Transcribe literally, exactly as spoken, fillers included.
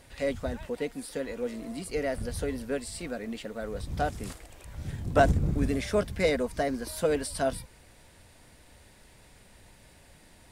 hedge while protecting soil erosion. In these areas, the soil is very severe initially while we are starting. But within a short period of time, the soil starts